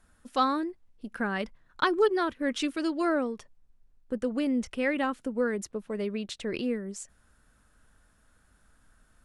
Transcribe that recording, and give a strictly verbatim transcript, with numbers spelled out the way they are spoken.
Fawn, he cried, I would not hurt you for the world. But the wind carried off the words before they reached her ears.